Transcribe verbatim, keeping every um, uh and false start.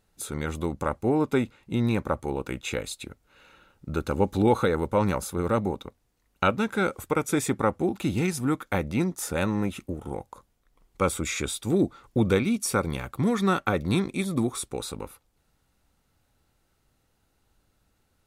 между прополотой и непрополотой частью. До того плохо я выполнял свою работу. Однако в процессе прополки я извлек один ценный урок. По существу, удалить сорняк можно одним из двух способов.